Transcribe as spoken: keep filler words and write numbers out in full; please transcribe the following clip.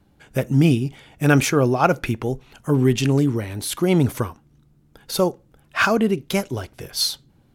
that me, and I'm sure a lot of people, originally ran screaming from. So how did it get like this?